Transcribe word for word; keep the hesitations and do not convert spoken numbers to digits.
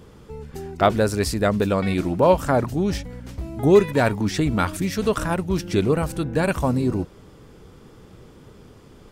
قبل از رسیدن به لانه روباه، خرگوش گرگ در گوشه مخفی شد و خرگوش جلو رفت و در خانه روباه